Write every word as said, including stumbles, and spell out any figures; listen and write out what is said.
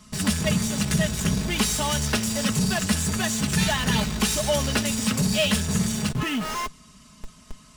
Special shout out to all the niggas with AIDS. Peace.